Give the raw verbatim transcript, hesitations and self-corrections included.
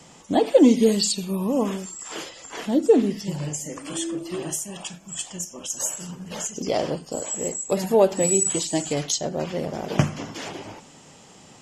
Nagyon ügyes volt. Nagyon ügyes. Nagyon szép kis kutya leszel, csak most ez borzasztóan nézik. Ugye, ott volt még itt is neki egy seb azért arra.